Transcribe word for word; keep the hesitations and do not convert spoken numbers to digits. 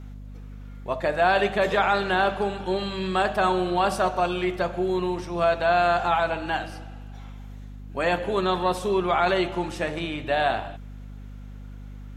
وكذلك جعلناكم أمة وسطا لتكونوا شهداء على الناس ويكون الرسول عليكم شهيدا